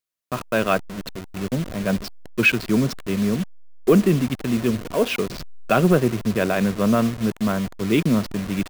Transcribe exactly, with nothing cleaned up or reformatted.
Fachbeirat Digitalisierung, ein ganz frisches, junges Gremium, und den Digitalisierungsausschuss. Darüber rede ich nicht alleine, sondern mit meinem Kollegen aus dem Digitalisierungsausschuss,